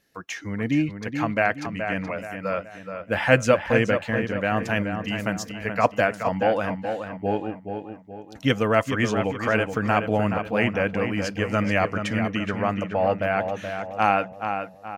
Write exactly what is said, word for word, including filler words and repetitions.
opportunity to come back to begin with. The, the, the heads up play by Carrington Valentine and the defense to pick up that fumble, and we'll, we'll give the referees a little credit for not blowing the play dead, to at least give them the opportunity to run the ball back. Uh, uh,